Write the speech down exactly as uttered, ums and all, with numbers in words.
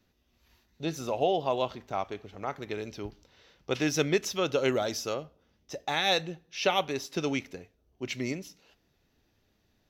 This is a whole halachic topic, which I'm not going to get into, but there's a mitzvah d'oraisa to add Shabbos to the weekday, which means